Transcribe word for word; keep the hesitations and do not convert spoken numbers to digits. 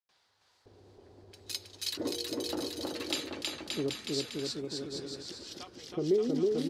For me, for me.